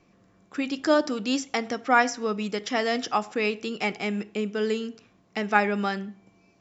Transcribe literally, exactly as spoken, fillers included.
critical to this enterprise will be the challenge of creating an enabling environment